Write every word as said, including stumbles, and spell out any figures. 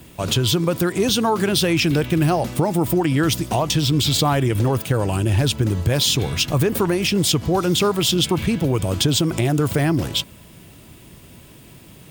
autism, but there is an organization that can help. For over forty years, the Autism Society of North Carolina has been the best source of information, support, and services for people with autism and their families.